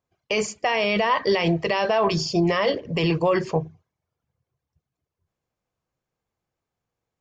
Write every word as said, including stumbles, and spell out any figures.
Esta era la entrada original del golfo.